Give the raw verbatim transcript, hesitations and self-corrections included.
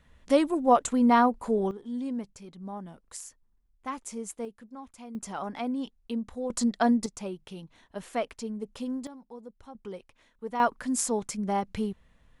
They were what we now call limited monarchs. That is, they could not enter on any important undertaking affecting the kingdom or the public without consulting their people.